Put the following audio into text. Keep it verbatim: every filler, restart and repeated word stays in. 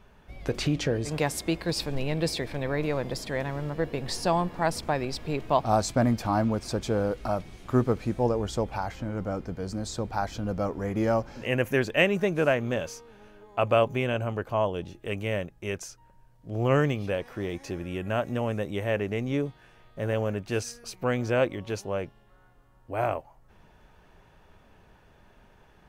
The teachers. And guest speakers from the industry, from the radio industry, and I remember being so impressed by these people. Uh, spending time with such a, a group of people that were so passionate about the business, so passionate about radio. And if there's anything that I miss about being at Humber College, again, it's learning that creativity and not knowing that you had it in you, and then when it just springs out, you're just like, wow.